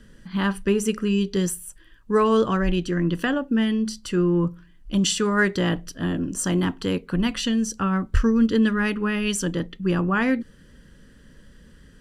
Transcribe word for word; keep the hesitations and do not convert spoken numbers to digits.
have basically this role already during development to ensure that um, synaptic connections are pruned in the right way so that we are wired.